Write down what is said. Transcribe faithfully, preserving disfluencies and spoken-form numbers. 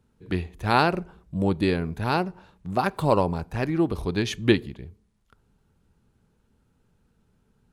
بهتر، مدرنتر و کارآمدتری رو به خودش بگیره.